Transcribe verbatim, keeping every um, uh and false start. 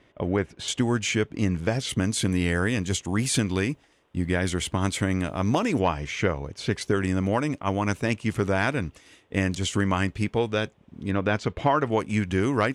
uh, with Stewardship Investments in the area. And just recently, you guys are sponsoring a MoneyWise show at six thirty in the morning. I want to thank you for that and and just remind people that, you know, that's a part of what you do, right?